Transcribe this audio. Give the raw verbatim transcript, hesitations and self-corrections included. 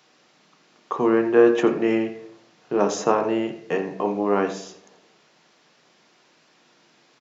Coriander Chutney Lasagne and Omurice